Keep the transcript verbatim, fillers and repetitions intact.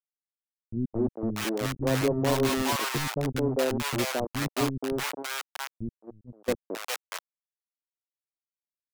buat problem model something that without